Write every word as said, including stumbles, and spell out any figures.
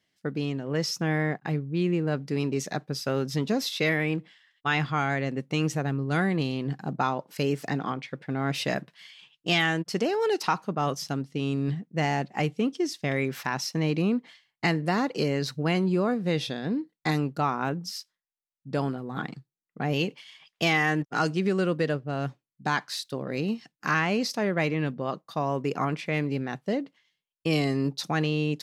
for being a listener. I really love doing these episodes and just sharing my heart and the things that I'm learning about faith and entrepreneurship. And today I want to talk about something that I think is very fascinating, and that is when your vision and God's don't align, right? And I'll give you a little bit of a backstory. I started writing a book called The EntreMD Method in twenty